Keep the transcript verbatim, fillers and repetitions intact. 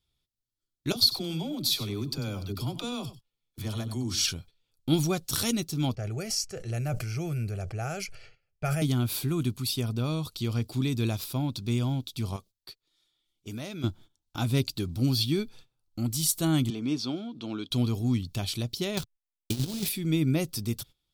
Lorsqu'on monte sur les hauteurs de Grand-Port, vers la gauche, on voit très nettement à l'ouest la nappe jaune de la plage, pareil à un flot de poussière d'or qui aurait coulé de la fente béante du roc. Et même, avec de bons yeux, on distingue les maisons dont le ton de rouille tache la pierre et dont les fumées mettent des traits